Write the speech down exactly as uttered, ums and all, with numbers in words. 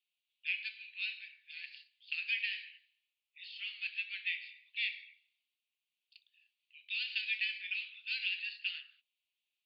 at the compartment as Sagar Dam is from Madhya Pradesh. Okay. Bhopal Sagar Dam belongs to the Rajasthan.